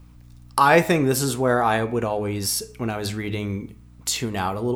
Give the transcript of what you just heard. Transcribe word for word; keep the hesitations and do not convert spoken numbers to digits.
I think this is where I would always, when I was reading, tune out a little